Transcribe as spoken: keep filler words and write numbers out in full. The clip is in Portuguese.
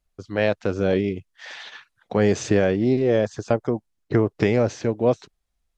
as metas aí, conhecer aí. É, você sabe que eu, que eu tenho, assim, eu gosto